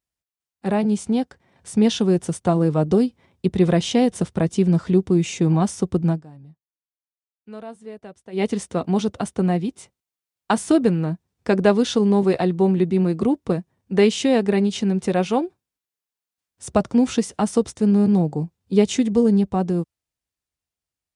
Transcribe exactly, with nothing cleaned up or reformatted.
Ранний снег смешивается с талой водой и превращается в противно хлюпающую массу под ногами. Но разве это обстоятельство может остановить? Особенно, когда вышел новый альбом любимой группы, да еще и ограниченным тиражом? Споткнувшись о собственную ногу, я чуть было не падаю.